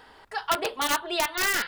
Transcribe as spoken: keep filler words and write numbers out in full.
ก็เอาเด็กมารับเลี้ยงอ่ะ